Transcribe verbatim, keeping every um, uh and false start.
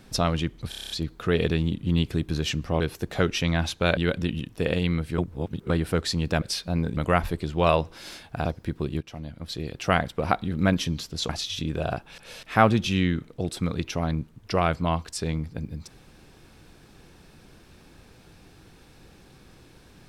Times you obviously created a uniquely positioned product. The coaching aspect, you, the, the aim of your where you're focusing your depth and the demographic as well, uh, people that you're trying to obviously attract. But how, you mentioned the strategy there. How did you ultimately try and drive marketing and, and